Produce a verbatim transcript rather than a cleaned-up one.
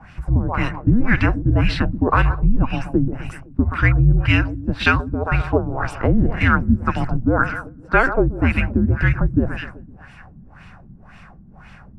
Forget your destination for unbeatable savings. From premium gifts to show playful wars and irresistible desserts. Start by saving thirty-three percent.